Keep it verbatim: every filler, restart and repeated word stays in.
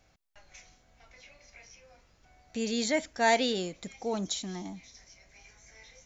переезжай в корею ты конченная